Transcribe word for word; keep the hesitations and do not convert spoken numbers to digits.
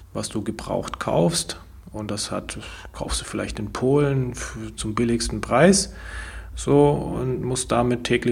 was du gebraucht kaufst. Und das hat, kaufst du vielleicht in Polen für, zum billigsten Preis. So, und musst damit täglich